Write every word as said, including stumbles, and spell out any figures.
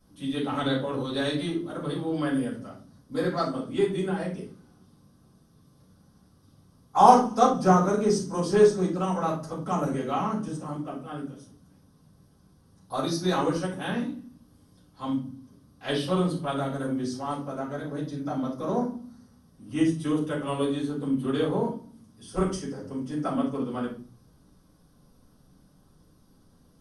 चीजें कहाँ रिकॉर्ड हो जाएगी, अरे भाई वो मैं नहीं हटता, मेरे पास मत, ये दिन आएंगे। और तब जाकर के इस प्रोसेस को इतना बड़ा धक्का लगेगा जिसका हम कल्पना नहीं कर सकते। और इसलिए आवश्यक है हम एश्योरेंस पैदा करें, विश्वास पैदा करें, भाई चिंता मत करो, ये जो टेक्नोलॉजी से तुम जुड़े हो सुरक्षित है, तुम चिंता मत करो, तुम्हारे